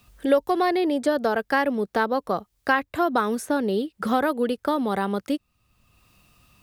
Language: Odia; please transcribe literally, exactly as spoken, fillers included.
ଲୋକମାନେ ନିଜ ଦରକାର ମୁତାବକ କାଠ ବାଉଁଶ ନେଇ ଘରଗୁଡ଼ିକ ମରାମତି